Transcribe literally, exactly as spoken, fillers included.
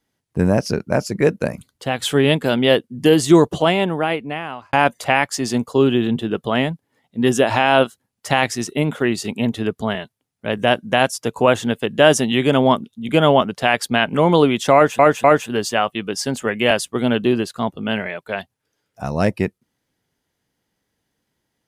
then that's a that's a good thing. Tax-free income. Yeah. Does your plan right now have taxes included into the plan? And does it have taxes increasing into the plan? Right. That that's the question. If it doesn't, you're gonna want you're gonna want the tax map. Normally we charge charge charge for this, Alfie, but since we're guests, we're gonna do this complimentary. Okay. I like it.